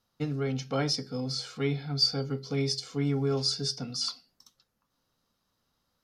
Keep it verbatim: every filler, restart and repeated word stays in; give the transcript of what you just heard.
In mid-range bicycles, free hubs have replaced free wheel systems.